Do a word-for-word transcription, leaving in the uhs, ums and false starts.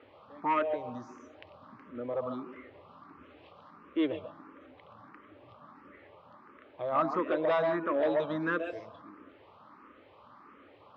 part in this memorable event. I also congratulate all the winners